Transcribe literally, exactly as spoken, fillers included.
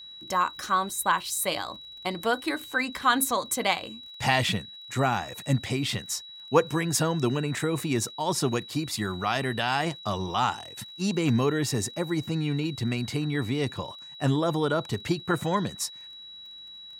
dot com slash sale and book your free consult today. Passion, drive, and patience. What brings home the winning trophy is also what keeps your ride or die alive. eBay Motors has everything you need to maintain your vehicle and level it up to peak performance.